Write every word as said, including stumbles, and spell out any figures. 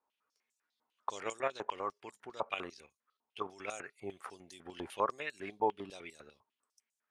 Corola de color púrpura pálido, tubular, infundibuliforme, limbo bilabiado.